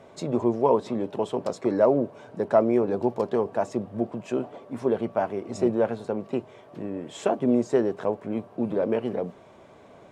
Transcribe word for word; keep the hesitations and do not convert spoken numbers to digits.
Si de revoir aussi le tronçon, parce que là où les camions, les gros porteurs ont cassé beaucoup de choses, il faut les réparer. Et c'est de la responsabilité euh, soit du ministère des Travaux publics ou de la mairie de la